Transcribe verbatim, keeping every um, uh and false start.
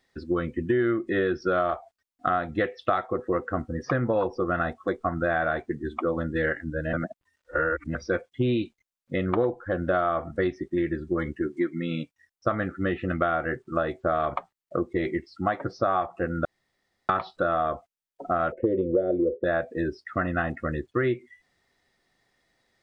is going to do is uh, uh, get stock code for a company symbol. So when I click on that, I could just go in there and then M or S F T invoke, and uh, basically it is going to give me some information about it, like uh, okay, it's Microsoft, and the last uh, uh, trading value of that is twenty-nine twenty-three.